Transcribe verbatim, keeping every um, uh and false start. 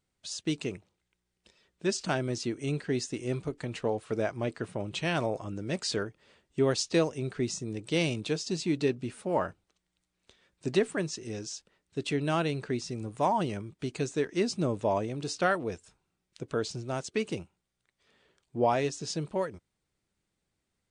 speaking. This time, as you increase the input control for that microphone channel on the mixer, you are still increasing the gain just as you did before. The difference is that you're not increasing the volume because there is no volume to start with. The person's not speaking. Why is this important?